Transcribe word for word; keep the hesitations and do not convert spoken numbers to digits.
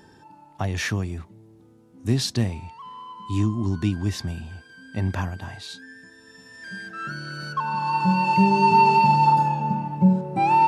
I assure you, this day you will be with me in paradise.